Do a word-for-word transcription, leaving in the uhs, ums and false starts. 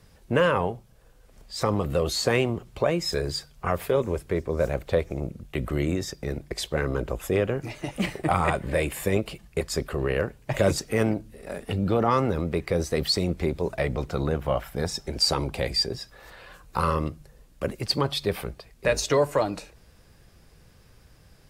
Now, some of those same places are filled with people that have taken degrees in experimental theater. uh, they think it's a career, because in, uh, good on them, because they've seen people able to live off this in some cases. Um, but it's much different. That storefront